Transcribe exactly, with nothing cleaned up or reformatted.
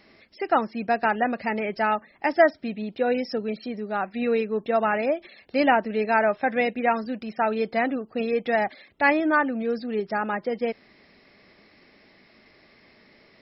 စစ်ကောင်စီဘက်ကလက်မခံတဲ့အကြောင်း S S P P ပြောရေးဆိုခွင့်ရှိသူက ဗွီအိုအေကိုပြောပါတယ်။ လေ့လာသူတွေကတော့ ဖက်ဒရယ်ပြည်ထောင်စုတည်ဆောက်ရေး တန်းတူအခွင့်အရေးအတွက် တိုင်းရင်းသားလူမျိုးစုတွေကြား ကျယ်ကျယ်